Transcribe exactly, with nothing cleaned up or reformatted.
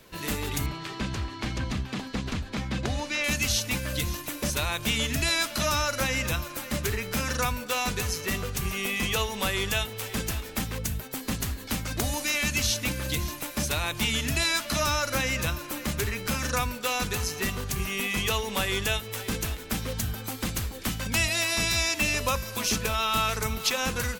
Bu bedişlikке sabili karayla, bir gramda bizden uyalmayla. Bu bedişlikke sabili karayla, bir gramda bizden uyalmayla. Meni babkuşlarım çabir